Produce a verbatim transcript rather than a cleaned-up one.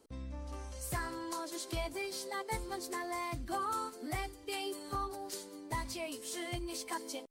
Sam możesz kiedyś nadepnąć na Lego. Lepiej pomóż tacie i przynieś kapcie.